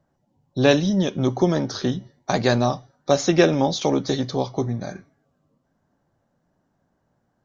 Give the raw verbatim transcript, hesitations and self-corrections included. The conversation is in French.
La ligne No Commentry à Ghana passe également sur le territoire communal.